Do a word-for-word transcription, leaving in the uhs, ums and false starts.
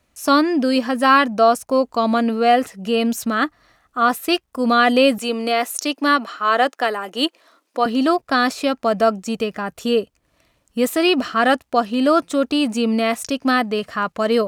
सन् दुई हजार दसको कमनवेल्थ गेम्समा आशिष कुमारले जिम्न्यास्टिकमा भारतका लागि पहिलो काँस्य पदक जितेका थिए, यसरी भारत पहिलोचोटि जिम्न्यास्टिकमा देखा पऱ्यो।